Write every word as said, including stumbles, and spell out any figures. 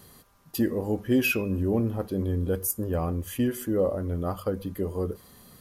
Die Europäische Union hat in den letzten Jahren viel für eine nachhaltigere